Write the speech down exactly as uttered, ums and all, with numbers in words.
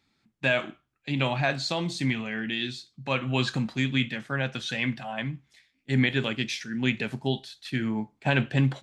that you know had some similarities but was completely different at the same time. It made it like extremely difficult to kind of pinpoint